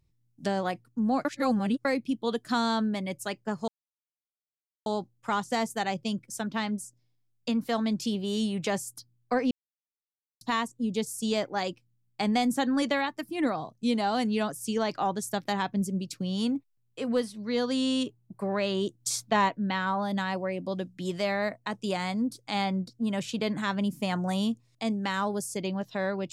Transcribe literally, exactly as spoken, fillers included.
the like more money for people to come. And it's like the whole, whole process that I think sometimes in film and T V, you just, or even past, you just see it like, and then suddenly they're at the funeral, you know, and you don't see like all the stuff that happens in between. It was really great that Mal and I were able to be there at the end. And, you know, she didn't have any family and Mal was sitting with her, which